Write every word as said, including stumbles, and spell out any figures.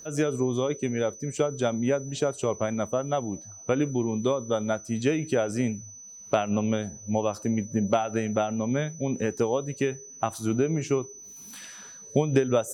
بعضی از روزهایی که میرفتیم شاید جمعیت بیش از چهار پنج نفر نبود، ولی برون داد و نتیجه ای که از این برنامه ما وقتی میدیدیم بعد این برنامه، اون اعتقادی که افزوده میشد، اون دلبستگی